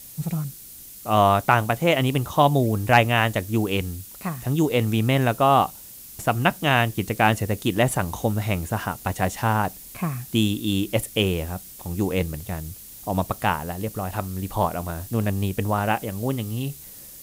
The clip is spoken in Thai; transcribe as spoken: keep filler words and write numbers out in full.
สะท้อนต่างประเทศอันนี้เป็นข้อมูลรายงานจาก ยู เอ็น ทั้ง ยู เอ็น Women แล้วก็สำนักงานกิจการเศรษฐกิจและสังคมแห่งสหประชาชาติ ดี อี เอส เอ ครับของ ยู เอ็น เหมือนกันออกมาประกาศแล้วเรียบร้อยทำรีพอร์ตออกมานู่นนั่นนี่เป็นวาระอย่างงู้นอย่างนี้